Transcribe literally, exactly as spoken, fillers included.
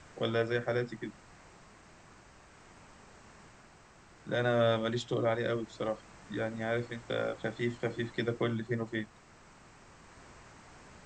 ولا زي حالاتي كده؟ لا انا ماليش تقول عليه قوي بصراحه، يعني عارف انت، خفيف خفيف كده كل فين وفين.